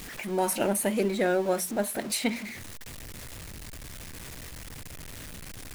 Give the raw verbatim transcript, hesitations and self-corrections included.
que mostra a nossa religião, eu gosto bastante.